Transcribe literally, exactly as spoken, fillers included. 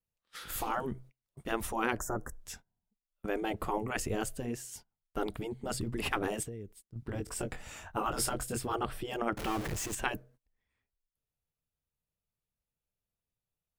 Vor allem, wir haben vorher gesagt, wenn mein Congress erster ist, dann gewinnt man es üblicherweise, jetzt blöd gesagt. Aber du sagst, es war noch viereinhalb Tage. Es ist halt